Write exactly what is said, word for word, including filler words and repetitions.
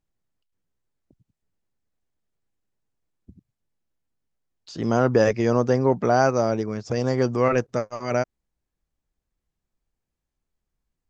Sí, mano, olvidé que yo no tengo plata, ¿vale? Y con esa vaina que el dólar está barato.